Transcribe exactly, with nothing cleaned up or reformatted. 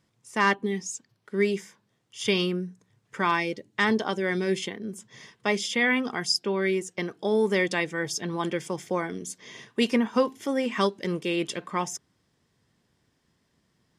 sadness, grief, shame, pride, and other emotions. By sharing our stories in all their diverse and wonderful forms, we can hopefully help engage across